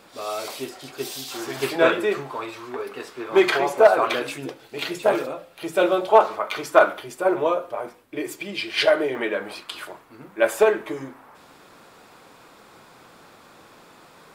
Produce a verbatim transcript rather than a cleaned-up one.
Bah, qu'est-ce qui crépite? C'est une finalité. Tout quand il joue avec S P vingt-trois mais Crystal, pour faire de la thune. Mais Crystal, Crystal vingt-trois, enfin Crystal, Crystal, moi, par exemple, les S P I, j'ai jamais aimé la musique qu'ils font. Mm-hmm. La seule que